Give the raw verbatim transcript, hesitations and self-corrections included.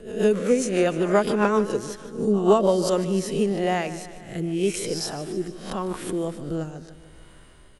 A grizzly of the Rocky Mountains who wobbles on his hind legs and licks himself with a tongue full of blood.